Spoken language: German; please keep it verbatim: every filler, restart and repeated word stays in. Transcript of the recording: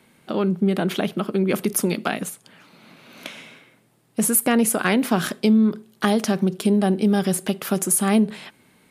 und mir dann vielleicht noch irgendwie auf die Zunge beiß. Es ist gar nicht so einfach, im Alltag mit Kindern immer respektvoll zu sein.